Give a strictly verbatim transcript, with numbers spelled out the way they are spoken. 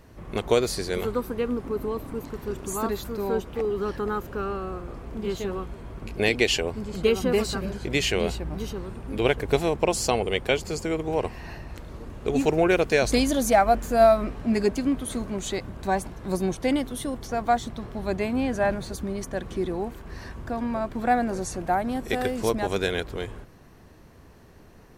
На кой да се извина? За досъдебно производство искат срещу вас, срещу... също за Атанаска Гешева. Не е Гешева. Дешева. Дешева. И Дишева. Дишева. Дишева. Добре, какъв е въпросът? Само да ми кажете, за да ви отговоря. Да го и формулирате ясно. Те изразяват а, негативното си отношение, това е възмущението си от а, вашето поведение, заедно с министър Кирилов, към, а, по време на заседанията. И какво и смят... е поведението ми?